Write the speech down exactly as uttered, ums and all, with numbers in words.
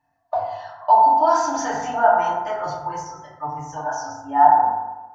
Ocupó sucesivamente los puestos de profesor asociado